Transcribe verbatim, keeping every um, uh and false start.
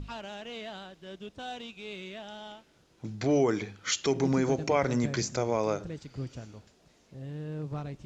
Боль, чтобы моего парня не приставало.